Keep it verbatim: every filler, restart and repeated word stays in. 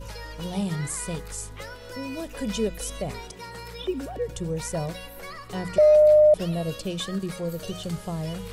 Land sakes, what could you expect? She muttered to herself after her meditation before the kitchen fire.